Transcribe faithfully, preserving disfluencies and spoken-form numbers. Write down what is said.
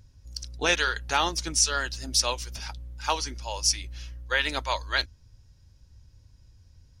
Later, Downes concerned himself with housing policy, writing about rent